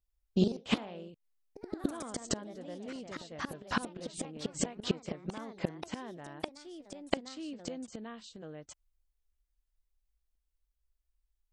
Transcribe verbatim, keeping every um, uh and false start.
U K. Last, under the leadership of publishing executive Malcolm Turner, achieved international attention.